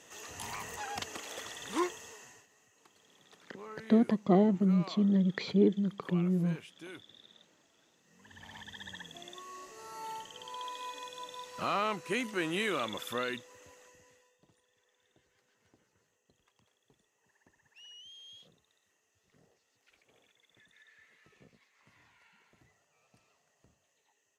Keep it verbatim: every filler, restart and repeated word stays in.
Кто такая Валентина Алексеевна Клюева? I'm keeping you, I'm afraid.